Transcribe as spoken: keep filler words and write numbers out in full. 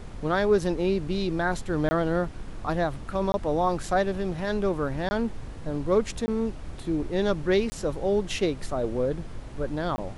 When I was an A B master mariner, I'd have come up alongside of him hand over hand and broached him to in a brace of old shakes I would, but now...